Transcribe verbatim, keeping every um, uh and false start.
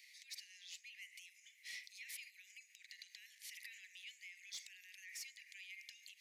agosto de dos mil veintiuno ya figuró un importe total cercano al millón de euros para la redacción del proyecto y